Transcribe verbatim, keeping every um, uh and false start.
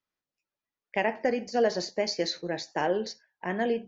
Caracteritza les espècies forestals analitzant